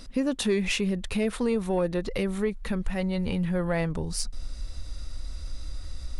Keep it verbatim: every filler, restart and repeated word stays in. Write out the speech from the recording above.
Hitherto she had carefully avoided every companion in her rambles.